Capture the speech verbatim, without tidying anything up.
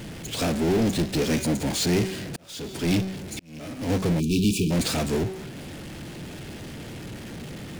travaux ont été récompensés par ce prix. On a recommandé différents travaux